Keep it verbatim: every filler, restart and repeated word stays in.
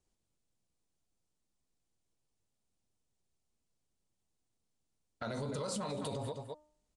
انا كنت بسمع مقتطفات